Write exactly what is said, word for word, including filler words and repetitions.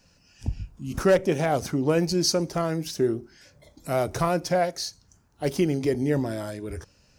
You correct it how? Through lenses sometimes, through uh, contacts. I can't even get near my eye with a